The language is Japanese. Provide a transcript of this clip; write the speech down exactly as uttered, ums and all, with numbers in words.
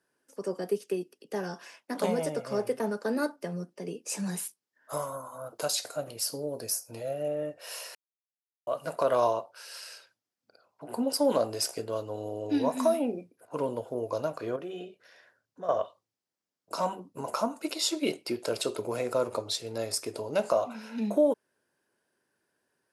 ことができていたら、なんかええもうちょっと変わってええ。たのかなって思ったりします。ああ、確かにそうですね。あ、だから、僕もそうなんですけど、あの、うんうん。若い頃の方がなんかより、まあ、かんまあ、完璧主義って言ったらちょっと語弊があるかもしれないですけど、なんか、うんうん。こう